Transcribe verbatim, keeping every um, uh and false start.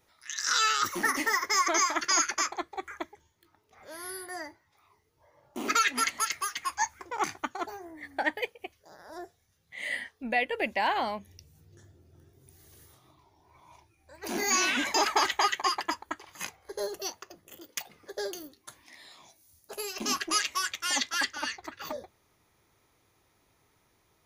बैठो बेटा।